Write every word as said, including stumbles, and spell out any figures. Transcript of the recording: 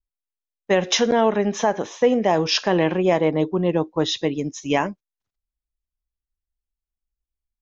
Pertsona horrentzat zein da Euskal Herriaren eguneroko esperientzia?